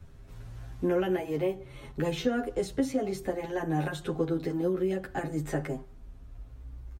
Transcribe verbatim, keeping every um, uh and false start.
Nola nahi ere, gaixoak espezialistaren lan arrastuko duten neurriak har ditzake.